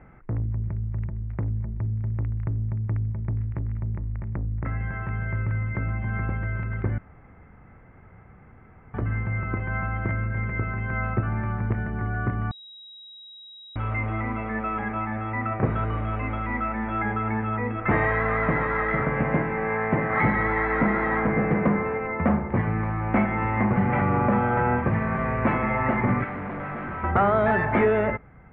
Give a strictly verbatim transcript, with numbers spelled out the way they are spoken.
Adieu.